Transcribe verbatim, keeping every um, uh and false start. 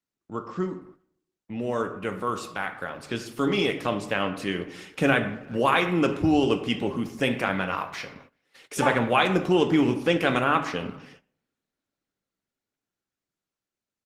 recruit more diverse backgrounds? Because for me, it comes down to, can I widen the pool of people who think I'm an option? Because if I can widen the pool of people who think I'm an option,